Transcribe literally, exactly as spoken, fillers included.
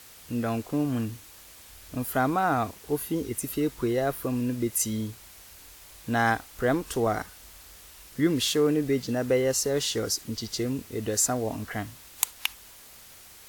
ndɔnkron mu. Mframa a ofi etifi epue afam no beti na prem to a wim hyew no begina bɛyɛ Celsius nkyikyem aduasa wɔ nkran.